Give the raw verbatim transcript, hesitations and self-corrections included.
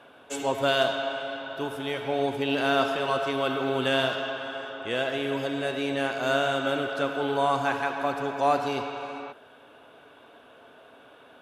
المصطفى تفلحوا في الآخرة والأولى. يا أيها الذين آمنوا اتقوا الله حق تقاته